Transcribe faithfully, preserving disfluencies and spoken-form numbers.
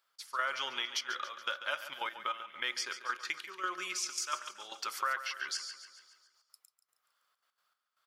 The fragile nature of the ethmoid bone makes it particularly susceptible to fractures.